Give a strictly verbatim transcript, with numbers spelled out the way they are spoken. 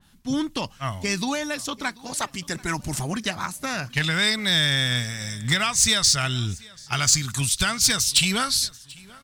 Punto. Oh. Que duela es otra cosa, Peter, pero por favor ya basta. Que le den eh, gracias al, a las circunstancias Chivas